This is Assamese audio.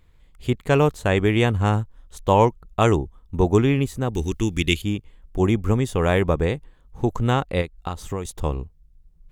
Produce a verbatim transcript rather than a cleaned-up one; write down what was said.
শীতকালত চাইবেৰিয়ান হাঁহ, ষ্টৰ্ক আৰু বগলিৰ নিচিনা বহুতো বিদেশী পৰিভ্ৰমী চৰাইৰ বাবে সুখনা এক আশ্ৰয়স্থল।